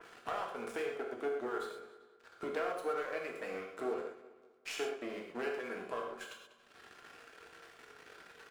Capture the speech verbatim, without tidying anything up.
I often think of the good Gerson, who doubts whether anything good should be written and published.